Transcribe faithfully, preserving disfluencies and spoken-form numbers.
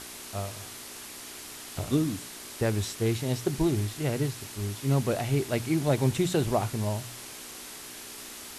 uh, uh, blues. Devastation. It's the blues. Yeah, it is the blues. You know, but I hate like even like when Two says rock and roll.